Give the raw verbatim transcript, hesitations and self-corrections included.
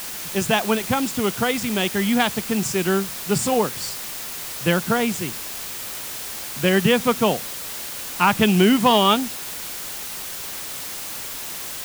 is that when it comes to a crazy maker, you have to consider the source. They're crazy. They're difficult. I can move on.